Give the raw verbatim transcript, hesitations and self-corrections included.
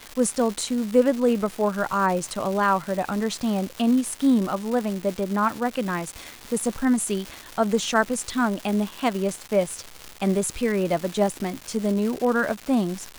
was still too vividly before her eyes to allow her to understand any scheme of living that did not recognize the supremacy of the sharpest tongue and the heaviest fist. And this period of adjustment to the new order of things